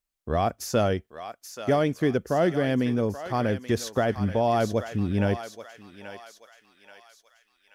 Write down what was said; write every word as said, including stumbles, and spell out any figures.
right? So, right. So going through right. the programming so through of the programming kind of just scraping by, watching, you know,